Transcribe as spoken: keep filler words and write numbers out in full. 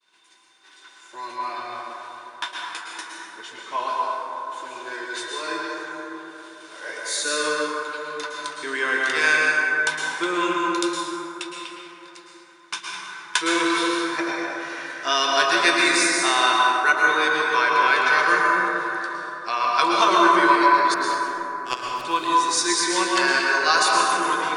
from uh, whatchamacallit, from their display. Alright, so here we are again. Boom. Boom. um, I did get these uh, retro labeled by Blind Trapper. Uh, I will have a review on the first. Uh, this one is the sixth one, and the last one for the